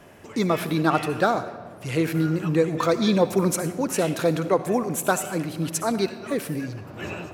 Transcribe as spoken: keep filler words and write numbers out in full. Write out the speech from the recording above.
Immer für die NATO da. Wir helfen ihnen in der Ukraine, obwohl uns ein Ozean trennt und obwohl uns das eigentlich nichts angeht, helfen wir ihnen.